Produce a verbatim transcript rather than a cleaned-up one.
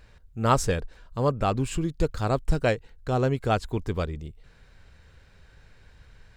না স্যার, আমার দাদুর শরীরটা খারাপ থাকায় কাল আমি কাজ করতে পারিনি।